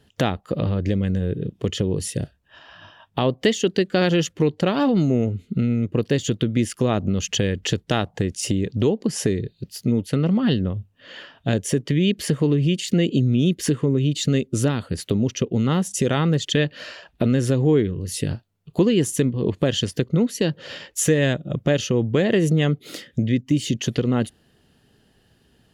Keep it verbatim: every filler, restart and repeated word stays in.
Так для мене почалося. А от те, що ти кажеш про травму, про те, що тобі складно ще читати ці дописи, ну, це нормально. Це твій психологічний і мій психологічний захист, тому що у нас ці рани ще не загоїлися. Коли я з цим вперше стикнувся, це першого березня дві тисячі чотирнадцятого